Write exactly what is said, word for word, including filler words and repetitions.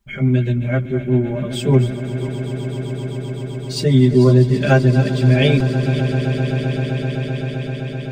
محمدا عبده ورسوله سيد ولد آدم أجمعين.